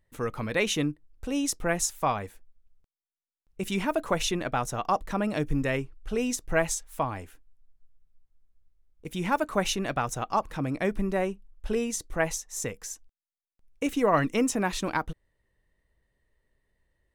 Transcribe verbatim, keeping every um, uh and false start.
For accommodation, please press five. If you have a question about our upcoming open day, please press five. If you have a question about our upcoming open day, please press six. If you are an international applicant,